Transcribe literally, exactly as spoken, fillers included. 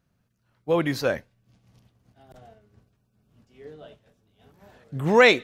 What would you say? Um, deer, like as an animal? Or? Great.